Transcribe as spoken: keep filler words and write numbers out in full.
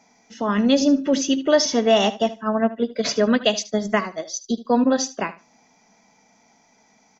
Font és impossible saber què fa una aplicació amb aquestes dades i com les tracta.